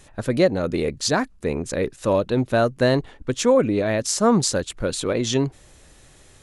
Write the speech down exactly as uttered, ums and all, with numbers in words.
I forget now the exact things I thought and felt then, but surely I had some such persuasion.